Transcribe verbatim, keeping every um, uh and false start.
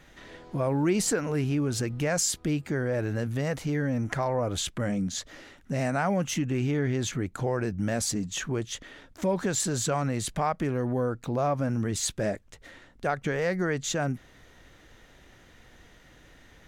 Well, recently he was a guest speaker at an event here in Colorado Springs, and I want you to hear his recorded message, which focuses on his popular work, Love and Respect. Doctor Egerich, um,